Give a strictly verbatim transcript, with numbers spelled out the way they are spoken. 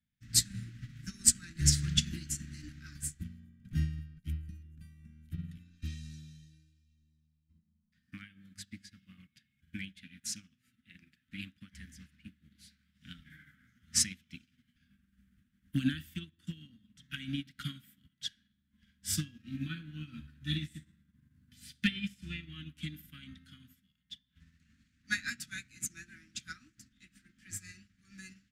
to those who are less fortunate than us. My work speaks about nature itself and the importance of people's um, safety. When I feel cold, I need comfort. So in my work, there is a space where one can find comfort. My artwork is Mother and Child. It represents women